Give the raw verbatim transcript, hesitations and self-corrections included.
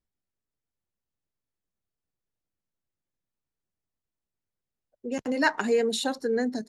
يعني لا، هي مش شرط ان انت